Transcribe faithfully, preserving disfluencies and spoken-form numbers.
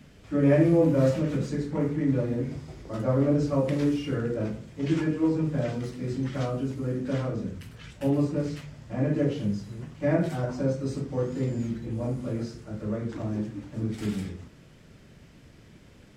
Through an annual investment of six point three million dollars, our government is helping ensure that individuals and families facing challenges related to housing, homelessness, and addictions can access the support they need in one place at the right time and with dignity.